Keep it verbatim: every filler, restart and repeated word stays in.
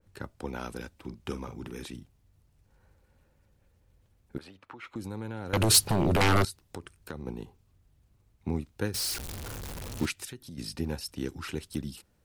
Ka po návratu doma u dveří. Vzít pušku znamená radostnou událost pod kamny. Můj pes, už třetí z dynastie ušlechtilých